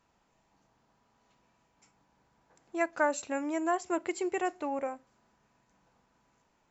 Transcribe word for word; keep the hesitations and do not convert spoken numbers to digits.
я кашляю у меня насморк и температура